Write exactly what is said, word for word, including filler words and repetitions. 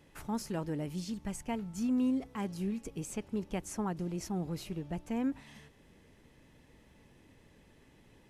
En France, lors de la vigile pascale, dix mille adultes et sept mille quatre cents adolescents ont reçu le baptême.